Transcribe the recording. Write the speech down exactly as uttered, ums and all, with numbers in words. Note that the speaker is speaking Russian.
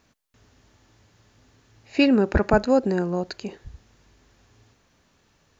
фильмы про подводные лодки